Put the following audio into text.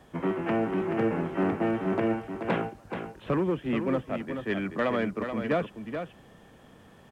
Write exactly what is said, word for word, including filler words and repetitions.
Saludos y buenas tardes. El programa en profundidad